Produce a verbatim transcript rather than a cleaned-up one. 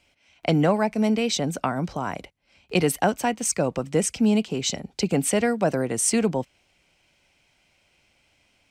and no recommendations are implied. It is outside the scope of this communication to consider whether it is suitable